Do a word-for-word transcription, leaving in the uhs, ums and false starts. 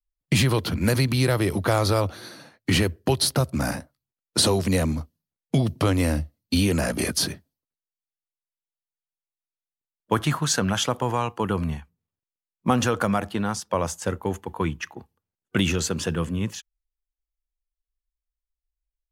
Život nevybíravě ukázal, že podstatné jsou v něm úplně jiné věci. Potichu jsem našlapoval po domě. Manželka Martina spala s dcerkou v pokojíčku. Blížil jsem se dovnitř